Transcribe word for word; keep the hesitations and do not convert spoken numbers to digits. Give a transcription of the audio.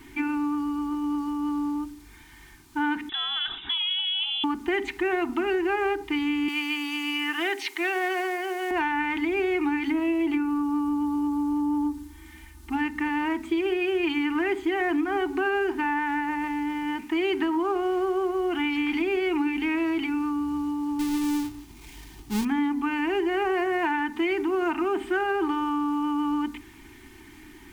Ах, уточка богатырочка, алим-ля-лю, покатилась на богатый двор, алим-ля-лю, на богатый двор у солод.